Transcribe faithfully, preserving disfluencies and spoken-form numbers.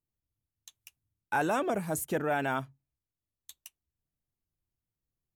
Alamar hasken rana